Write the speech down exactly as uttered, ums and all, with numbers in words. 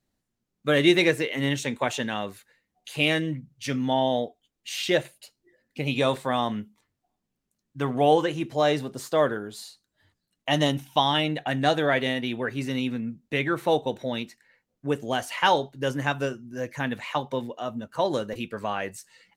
but I do think it's an interesting question of, can Jamal shift? Can he go from the role that he plays with the starters and then find another identity where he's an even bigger focal point with less help, doesn't have the, the kind of help of, of Nikola that he provides,